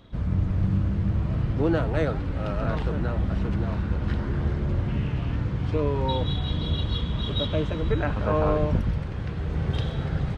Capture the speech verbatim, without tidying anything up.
Muna, ngayon. Uh, as of now, as of now. So, punta tayo sa kabila. So,